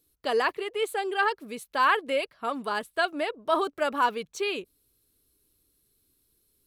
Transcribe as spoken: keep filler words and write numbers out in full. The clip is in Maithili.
कलाकृति संग्रहक विस्तार देखि हम वास्तवमे बहुत प्रभावित छी।